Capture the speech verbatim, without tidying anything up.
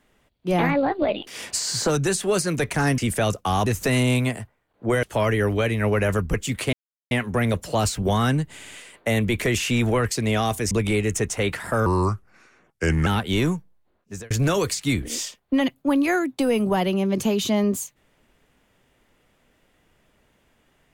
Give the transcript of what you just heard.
Yeah. And I love weddings. So this wasn't the kind he felt odd the thing where party or wedding or whatever, but you can't bring a plus one. And because she works in the office, obligated to take her and not you. There's no excuse. No, when you're doing wedding invitations,